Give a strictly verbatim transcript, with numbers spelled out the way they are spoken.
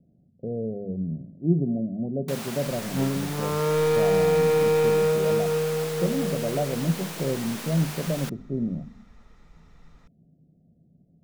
Ε, ήδη μου, μου λέτε αρκετά πράγματα. Αλλά θέλω να καταλάβω μέσα στο Ελληνικό Ανοιχτό Πανεπιστήμιο